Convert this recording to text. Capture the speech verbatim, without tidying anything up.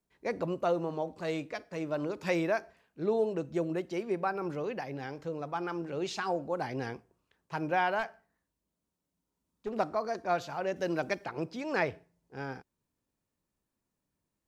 Cái cụm từ mà một thì, các thì và nửa thì đó luôn được dùng để chỉ vì ba năm rưỡi đại nạn, thường là ba năm rưỡi sau của đại nạn. Thành ra đó chúng ta có cái cơ sở để tin là cái trận chiến này à,